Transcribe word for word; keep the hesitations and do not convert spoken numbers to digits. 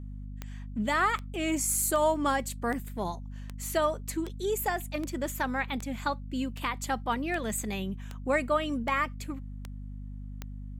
That is so much Birthful. So to ease us into the summer and to help you catch up on your listening, we're going back to